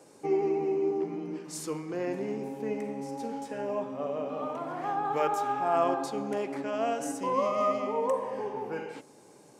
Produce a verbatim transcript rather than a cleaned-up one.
So many things to tell her, but how to make her see the